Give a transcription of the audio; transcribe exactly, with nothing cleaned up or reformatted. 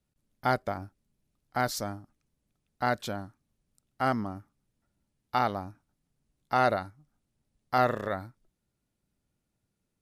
ata, asa, hacha, ama, ala, ara, arra.